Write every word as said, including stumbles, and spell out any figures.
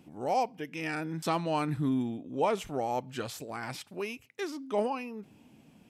robbed again. Someone who was robbed just last week is going